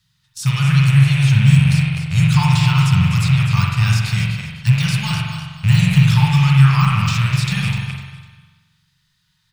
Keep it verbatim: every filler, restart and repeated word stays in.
Celebrity interviews or news, you call the shots on What's in Your Podcast too. And guess what? Now you can call them on your auto insurance too.